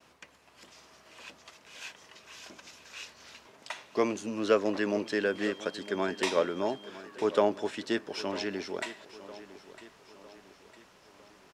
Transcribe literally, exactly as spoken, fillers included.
Comme nous avons démonté la baie pratiquement intégralement, autant en profiter pour changer les joints.